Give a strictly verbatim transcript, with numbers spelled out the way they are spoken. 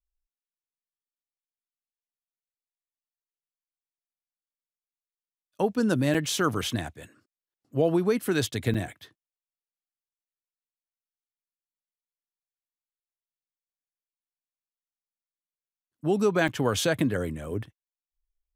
Open the Manage Server snap-in. While we wait for this to connect, we'll go back to our secondary node